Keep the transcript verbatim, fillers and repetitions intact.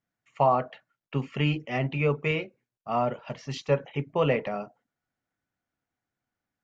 fought to free Antiope or her sister Hippolyta.